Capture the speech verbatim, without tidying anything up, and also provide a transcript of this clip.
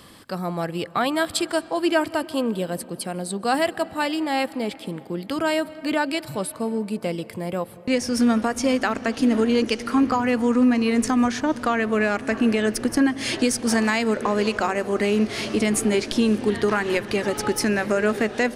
Կհամարվի այն աղջիկը, ով իր արտաքին գեղեցկությանը զուգահեռ կփայլի նաև ներքին կուլտուրայով, գրագետ խոսքով ու գիտելիքներով։ Ես ուզում եմ բացի այդ արտաքինը, որ իրենք այդքան կարևորում են, իրենց համար շատ կարևոր է արտաքին գեղեցկությունը, ես կուզենայի, որ ավելի կարևորեին իրենց ներքին կուլտուրան եւ գեղեցկությունը, որովհետեւ